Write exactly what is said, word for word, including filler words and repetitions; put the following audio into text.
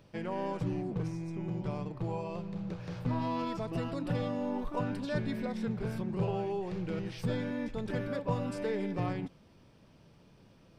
Singt und trinkt und leert die Flaschen bis zum Grunde, singt und trinkt mit uns den Wein.